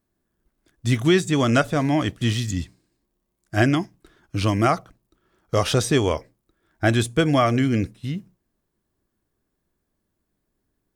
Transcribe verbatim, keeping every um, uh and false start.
Digouez di oan afermañ e plijidi. Un an, Jean-Marc, ur chasse war. Un deus pem war nugen ki,